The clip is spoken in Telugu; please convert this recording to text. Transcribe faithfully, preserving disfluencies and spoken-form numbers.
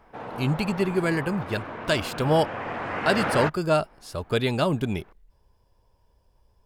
ఇంటికి తిరిగి వెళ్ళటం ఎంత ఇష్టమో. అది చౌకగా, సౌకర్యంగా ఉంటుంది.